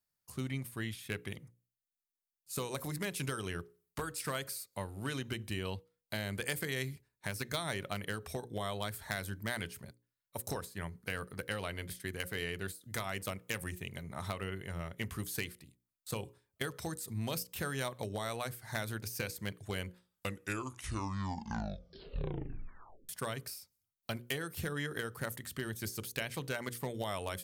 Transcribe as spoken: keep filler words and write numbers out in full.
including free shipping. So like we mentioned earlier, bird strikes are a really big deal, and the F A A has a guide on airport wildlife hazard management. Of course, you know, the airline industry, the F A A, there's guides on everything and how to uh, improve safety. So airports must carry out a wildlife hazard assessment when an air carrier strikes, an air carrier aircraft experiences substantial damage from wildlife